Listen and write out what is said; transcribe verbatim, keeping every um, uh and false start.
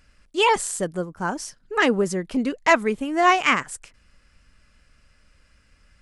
"Yes," said Little Klaus. "My wizard can do everything that I ask."